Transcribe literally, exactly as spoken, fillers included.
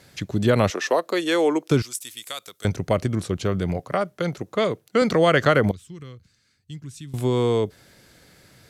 și cu Diana Șoșoacă e o luptă justificată pentru Partidul Social Democrat, pentru că, într-o oarecare măsură, inclusiv